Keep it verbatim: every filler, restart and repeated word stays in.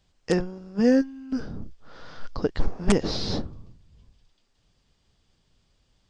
and then click this.